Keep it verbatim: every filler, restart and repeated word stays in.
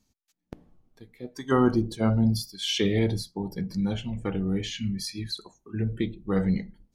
The category determines the share the sports international federation receives of Olympic revenue.